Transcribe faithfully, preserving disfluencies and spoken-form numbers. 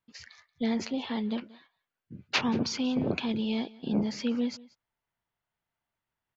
Lansley had a promising career in the civil service.